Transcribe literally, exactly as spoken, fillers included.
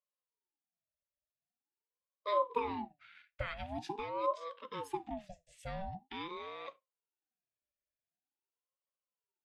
Então, tá, eu vou te dar uma dica. Essa profissão é